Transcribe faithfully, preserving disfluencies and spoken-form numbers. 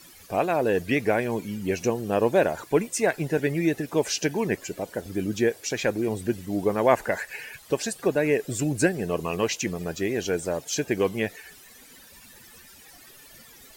Pala, ale biegają i jeżdżą na rowerach. Policja interweniuje tylko w szczególnych przypadkach, gdy ludzie przesiadują zbyt długo na ławkach. To wszystko daje złudzenie normalności. Mam nadzieję, że za trzy tygodnie